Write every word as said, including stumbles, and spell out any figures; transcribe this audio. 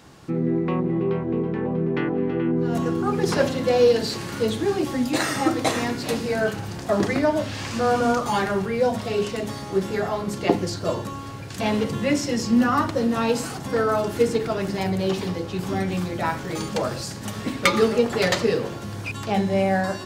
The purpose of today is, is really for you to have a chance to hear a real murmur on a real patient with your own stethoscope. And this is not the nice, thorough physical examination that you've learned in your doctoring course, but you'll get there too. And there